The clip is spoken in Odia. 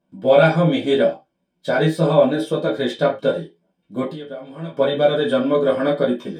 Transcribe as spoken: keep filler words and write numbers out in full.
ବରାହମିହିର ଚାରିଶହ ଅନେଶ୍ୱତ ଖ୍ରୀଷ୍ଟାବ୍ଦରେ ଗୋଟିଏ ବ୍ରାହ୍ମଣ ପରିବାରରେ ଜନ୍ମଗ୍ରହଣ କରିଥିଲେ।